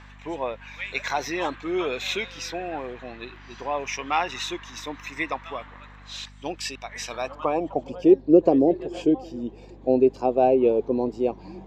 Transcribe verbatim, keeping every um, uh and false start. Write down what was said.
pour euh, écraser un peu euh, ceux qui sont, euh, ont des, des droits au chômage et ceux qui sont privés d'emploi, quoi. Donc c'est, ça va être quand même compliqué, notamment pour ceux qui ont des travails, euh, comment dire,